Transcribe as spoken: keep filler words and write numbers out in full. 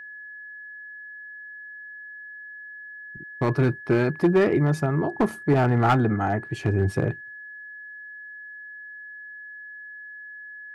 فترة ابتدائي مثلا، موقف يعني معلم معاك مش هتنساه.